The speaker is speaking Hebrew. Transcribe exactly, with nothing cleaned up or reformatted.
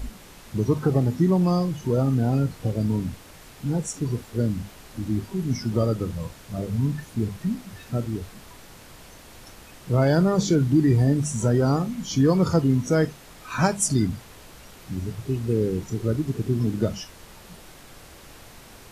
בזאת כוונתי לומר שהוא היה מעט פרנוי, מעט סכיזופרני, ובייחוד משוגע לדבר, רעיון כפייתי אחד ויחיד. רעיינה של דולי הנקס זה היה שיום אחד הוא ימצא את הצליל, וזה כתוב, צריך להגיד, זה כתוב מודגש.